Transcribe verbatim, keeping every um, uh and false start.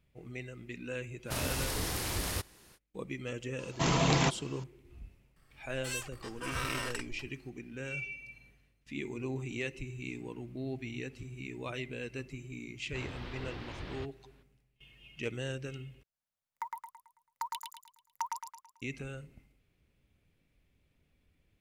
مؤمنا بالله تعالى وبما جاءت به رسله حالة كونه لا يشرك بالله في ألوهيته وربوبيته وعبادته شيئا من المخلوق جمادا ميتا